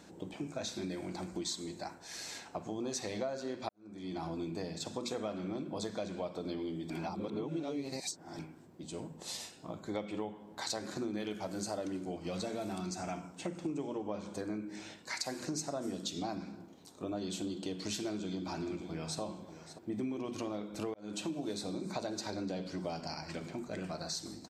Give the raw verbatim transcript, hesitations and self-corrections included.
또 평가하시는 내용을 담고 있습니다. 앞부분에 세 가지 반응들이 나오는데 첫 번째 반응은 어제까지 보았던 내용입니다. 한번 의미이죠. 어, 그가 비록 가장 큰 은혜를 받은 사람이고 여자가 낳은 사람, 혈통적으로 봤을 때는 가장 큰 사람이었지만 그러나 예수님께 불신앙적인 반응을 보여서 믿음으로 들어가는 천국에서는 가장 작은 자에 불과하다 이런 평가를 받았습니다.